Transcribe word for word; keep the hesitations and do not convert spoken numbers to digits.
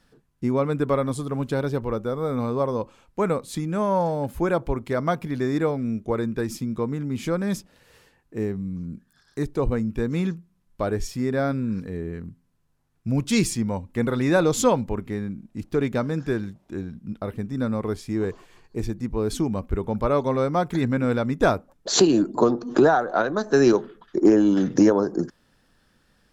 Igualmente para nosotros, muchas gracias por atendernos, Eduardo. Bueno, si no fuera porque a Macri le dieron cuarenta y cinco mil millones, eh, estos veinte mil parecieran eh, muchísimo, que en realidad lo son, porque históricamente el, el Argentina no recibe ese tipo de sumas, pero comparado con lo de Macri es menos de la mitad. Sí, con, claro, además te digo, el digamos...